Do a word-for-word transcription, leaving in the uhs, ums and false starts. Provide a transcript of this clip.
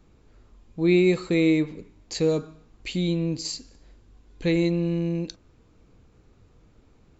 We have the beans plain